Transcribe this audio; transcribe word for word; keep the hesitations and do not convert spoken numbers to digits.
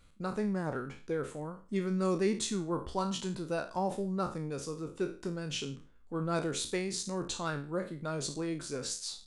Nothing mattered, therefore, even though they too were plunged into that awful nothingness of the fifth dimension, where neither space nor time recognizably exists.